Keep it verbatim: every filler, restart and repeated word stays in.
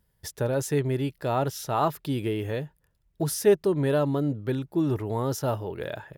इस तरह से मेरी कार साफ़ की गई है, उससे तो मेरा मन बिलकुल रुआँसा हो गया है।